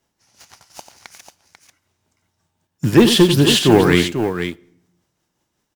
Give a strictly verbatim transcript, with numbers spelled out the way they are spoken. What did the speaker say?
This is the story